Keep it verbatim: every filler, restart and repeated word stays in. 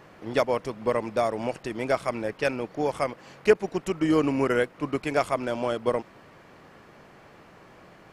njabootuk borom Daaru Muxti mi nga xam ne kenn koo xam képp ku tudd yoonu murid rek tudd ki nga xam ne mooy borom